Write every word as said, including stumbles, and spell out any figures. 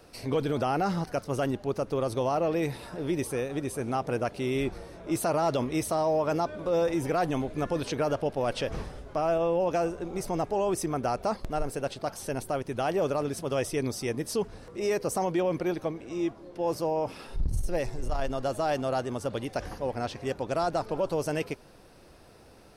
Godinu dana, od kad smo zadnji puta tu razgovarali, vidi se, vidi se napredak i, i sa radom i sa ovoga, na, izgradnjom na području grada Popovače. Pa ovoga, mi smo na polovici mandata, nadam se da će tako se nastaviti dalje, odradili smo dvadeset jednu sjednicu i eto, samo bi ovom prilikom i pozvao sve zajedno da zajedno radimo za boljitak ovog našeg lijepog grada, pogotovo za neke